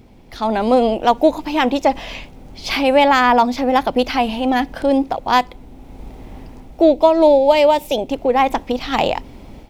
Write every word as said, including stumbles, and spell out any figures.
เขานะมึงเรากูก็พยายามที่จะใช้เวลาลองใช้เวลากับพี่ไทยให้มากขึ้นแต่ว่ากูก็รู้ไว้ว่าสิ่งที่กูได้จากพี่ไทยอ่ะ